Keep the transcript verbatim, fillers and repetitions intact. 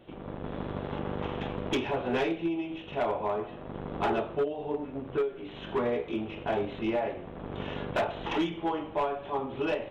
It has an eighteen inch tower height and a four hundred thirty square inch A C A. That's three point five times less